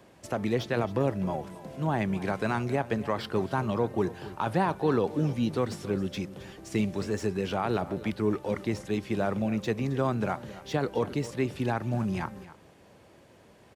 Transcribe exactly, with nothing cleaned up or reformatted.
Stabilește la Bournemouth. Nu a emigrat în Anglia pentru a-și căuta norocul. Avea acolo un viitor strălucit. Se impusese deja la pupitrul Orchestrei Filarmonice din Londra și al Orchestrei Filarmonia.